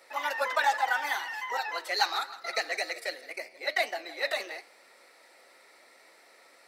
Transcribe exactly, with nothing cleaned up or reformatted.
మొన్న కొట్టుబడేస్తారు అన్నయ్య చెల్లమ్మా లెక్క లెక్క లెక్క చెల్లి లెక్క ఏటైందమ్మి ఏటైంది